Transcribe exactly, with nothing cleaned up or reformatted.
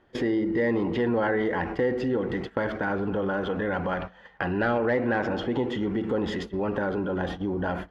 say then in January at thirty or thirty-five thousand dollars or thereabout, and now right now as I'm speaking to you, Bitcoin is sixty-one thousand dollars, you would have